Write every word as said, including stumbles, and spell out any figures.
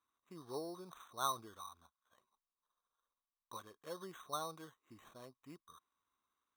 He rolled and floundered on the thing, but at every flounder he sank deeper.